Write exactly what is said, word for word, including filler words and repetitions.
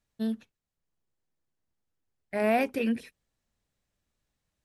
Hum, É, tenho que.